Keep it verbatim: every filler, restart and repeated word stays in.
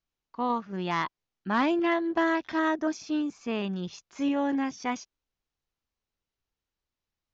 交付やマイナンバーカード申請に必要な写真